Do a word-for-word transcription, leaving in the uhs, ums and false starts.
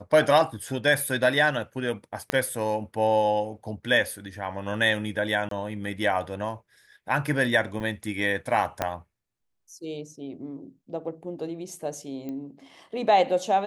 Poi, tra l'altro, il suo testo italiano è pure a spesso un po' complesso, diciamo, non è un italiano immediato, no? Anche per gli argomenti che tratta. Sì, sì, mh, da quel punto di vista sì. Ripeto, cioè,